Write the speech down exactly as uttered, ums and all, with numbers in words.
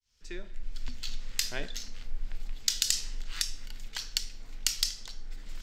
Two, right?